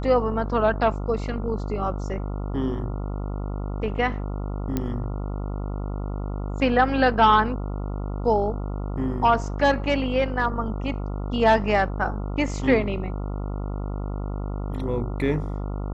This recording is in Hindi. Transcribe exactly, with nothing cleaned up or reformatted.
हूँ, अभी मैं थोड़ा टफ क्वेश्चन पूछती हूँ आपसे। ठीक है। फिल्म लगान को ऑस्कर के लिए नामांकित किया गया था किस श्रेणी में? ओके।